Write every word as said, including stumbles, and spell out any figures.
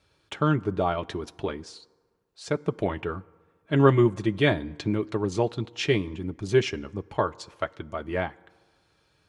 turned the dial to its place, set the pointer, and removed it again to note the resultant change in the position of the parts affected by the act.